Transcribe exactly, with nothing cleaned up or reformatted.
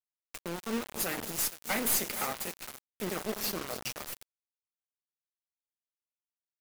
sei dies einzigartig in der Hochschullandschaft.